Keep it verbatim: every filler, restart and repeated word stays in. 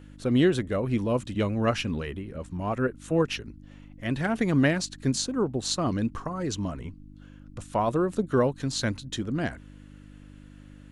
Some years ago, he loved a young Russian lady of moderate fortune, and having amassed a considerable sum in prize money, the father of the girl consented to the match.